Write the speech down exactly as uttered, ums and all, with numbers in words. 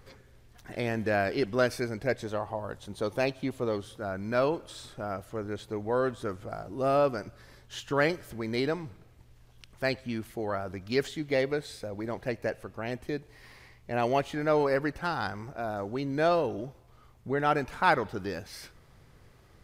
and uh, it blesses and touches our hearts. And so thank you for those uh, notes, uh, for just the words of uh, love and strength. We need them. Thank you for uh, the gifts you gave us. Uh, we don't take that for granted. And I want you to know every time, uh, we know we're not entitled to this.